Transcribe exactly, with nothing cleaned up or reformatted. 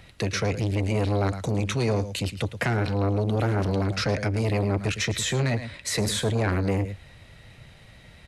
cioè il vederla con i tuoi occhi, il toccarla, l'odorarla, cioè avere una percezione sensoriale